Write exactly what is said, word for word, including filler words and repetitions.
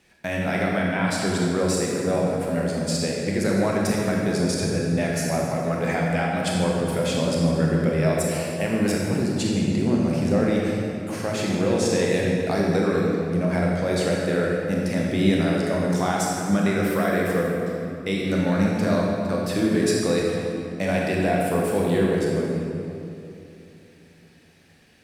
And I got my master's in real estate development from Arizona State because I wanted to take my business to the next level. I wanted to have that much more professionalism over everybody else. And everyone was like, what is Jimmy doing? Like, he's already crushing real estate. And I literally, you know, had a place right there in Tempe, and I was going to class Monday to Friday from eight in the morning till, till two, basically. And I did that for a full year, basically.